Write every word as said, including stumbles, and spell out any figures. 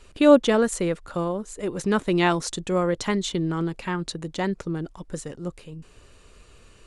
Pure jealousy, of course. It was nothing else to draw attention on account of the gentleman opposite looking.